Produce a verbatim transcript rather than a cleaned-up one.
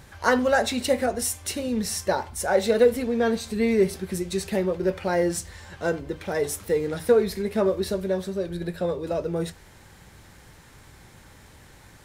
And we'll actually check out the team stats. Actually, I don't think we managed to do this because it just came up with the players, um, the players thing, and I thought he was going to come up with something else. I thought he was going to come up with like the most